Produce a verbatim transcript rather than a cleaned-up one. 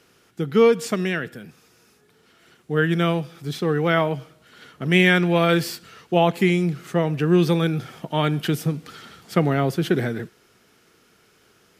The Good Samaritan, where you know the story well. A man was walking from Jerusalem on to some, somewhere else. I should have had it.